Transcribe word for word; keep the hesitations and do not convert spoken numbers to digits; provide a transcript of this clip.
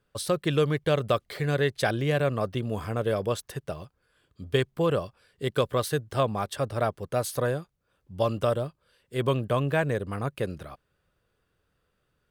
ଦଶ କିଲୋମିଟର ଦକ୍ଷିଣରେ ଚାଲିୟାର ନଦୀ ମୁହାଣରେ ଅବସ୍ଥିତ ବେପୋର ଏକ ପ୍ରସିଦ୍ଧ ମାଛଧରା ପୋତାଶ୍ରୟ, ବନ୍ଦର ଏବଂ ଡଙ୍ଗା ନିର୍ମାଣ କେନ୍ଦ୍ର ।